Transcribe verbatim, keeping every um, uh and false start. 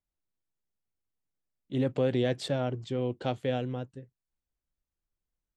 Y le podría echar yo café al mate.